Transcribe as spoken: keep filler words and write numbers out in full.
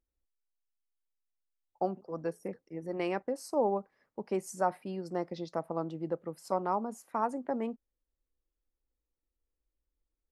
Com toda certeza, e nem a pessoa, porque esses desafios, né, que a gente tá falando de vida profissional, mas fazem também